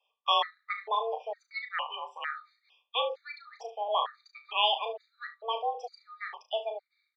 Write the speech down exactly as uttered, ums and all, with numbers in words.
and then for that house I am beautiful love, okay, and my daughter isn't